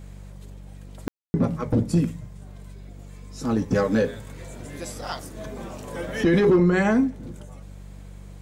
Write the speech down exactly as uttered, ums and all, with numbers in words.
va aboutir sans l'Éternel. Tenez vos mains